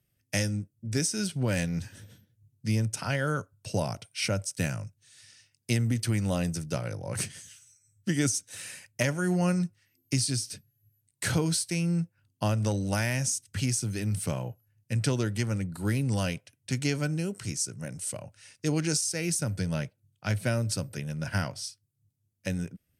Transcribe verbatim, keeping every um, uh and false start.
And this is when the entire plot shuts down in between lines of dialogue because everyone is just coasting on the last piece of info until they're given a green light to give a new piece of info. They will just say something like, I found something in the house. And